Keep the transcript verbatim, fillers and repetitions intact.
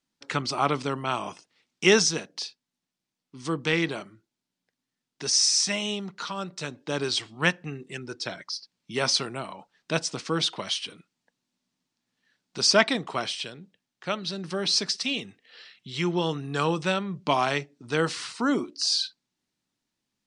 comes out of their mouth, is it verbatim the same content that is written in the text? Yes or no? That's the first question. The second question comes in verse sixteen. You will know them by their fruits.